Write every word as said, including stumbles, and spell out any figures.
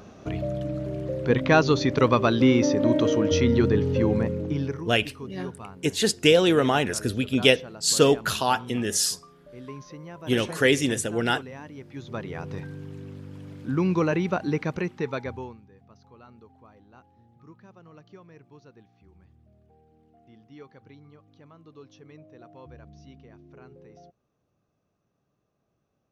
Per caso si trovava lì, seduto sul ciglio del fiume, il like, yeah. It's just daily reminders, because we can get so caught in this, you know, craziness that we're not... Lungo la riva, le caprette vagabonde, pascolando qua e là, brucavano la chioma erbosa del fiume. Il dio Caprigno, chiamando dolcemente la povera psiche affranta e